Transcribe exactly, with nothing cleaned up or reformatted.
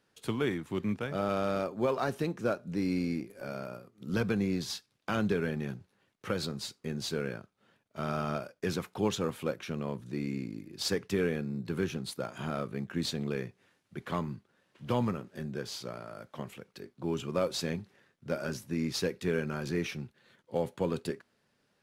to leave, wouldn't they? Uh, well, I think that the uh, Lebanese and Iranian presence in Syria uh, is, of course, a reflection of the sectarian divisions that have increasingly become dominant in this uh, conflict. It goes without saying that as the sectarianization of politics